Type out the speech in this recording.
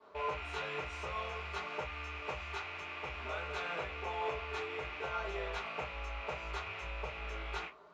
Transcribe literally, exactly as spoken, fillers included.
Мене покидає.